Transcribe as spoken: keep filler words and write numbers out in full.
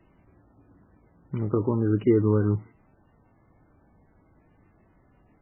На каком языке я говорю?